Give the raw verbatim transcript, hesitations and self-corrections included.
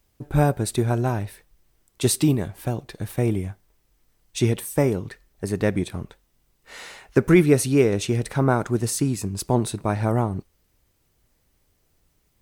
purpose to her life, Justina felt a failure. She had failed as a debutante. The previous year she had come out with a season sponsored by her aunt.